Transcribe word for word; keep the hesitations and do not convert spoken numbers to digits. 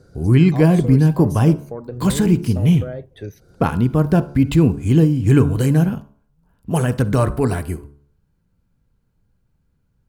Wheel guard बिनाको bike कसरी किन्ने? पानी पर्दा पिठ्यौं हिलै हिलो हुँदैन र? मलाई त डर पो लाग्यो।